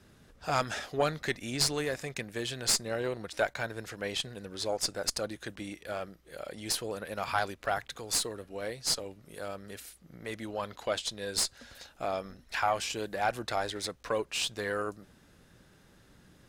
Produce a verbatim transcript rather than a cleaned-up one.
Um, one could easily, I think, envision a scenario in which that kind of information and the results of that study could be um, uh, useful in, in a highly practical sort of way. So um, if maybe one question is, um, how should advertisers approach their